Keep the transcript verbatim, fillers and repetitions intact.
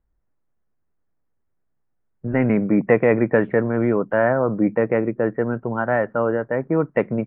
नहीं नहीं, BTech agriculture में भी होता है, और बीटेक एग्रीकल्चर में तुम्हारा ऐसा हो जाता है कि वो टेक्निक